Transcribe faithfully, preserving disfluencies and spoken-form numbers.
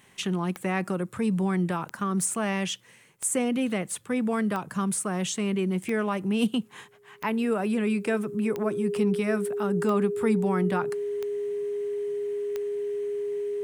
like that, go to preborn.com slash Sandy. That's preborn.com slash Sandy. And if you're like me and you, uh, you know, you give your, what you can give, uh, go to preborn dot com.